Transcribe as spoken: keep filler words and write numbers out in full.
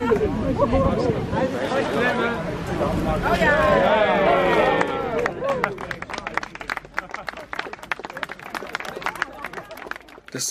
Oh ja!